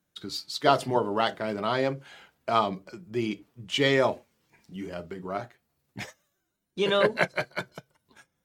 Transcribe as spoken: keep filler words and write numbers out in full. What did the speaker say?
because Scott's more of a rack guy than I am. Um, the jail, you have big rack? You know,